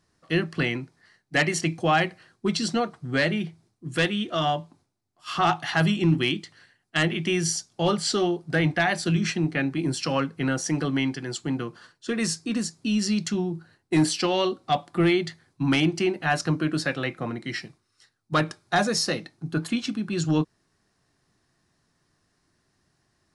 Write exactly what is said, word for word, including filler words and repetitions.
airplane that is required, which is not very, very uh, heavy in weight. And it is also, the entire solution can be installed in a single maintenance window. So it is, it is easy to install, upgrade, maintain as compared to satellite communication. But as I said, the three G P Ps work